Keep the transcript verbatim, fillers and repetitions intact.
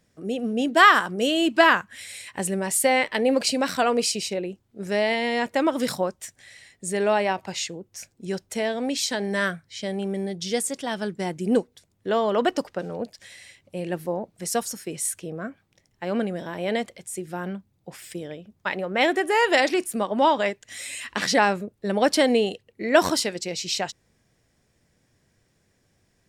מי, מי בא? מי בא? אז למעשה, אני מגשימה חלום אישי שלי, ואתם מרוויחות. זה לא היה פשוט. יותר משנה שאני מנג'סת לה, אבל בעדינות, לא, לא בתוקפנות, לבוא, וסוף סוף היא הסכימה. היום אני מראיינת את סיוון אופירי. אני אומרת את זה, ויש לי צמרמורת. עכשיו, למרות שאני לא חושבת שיש אישה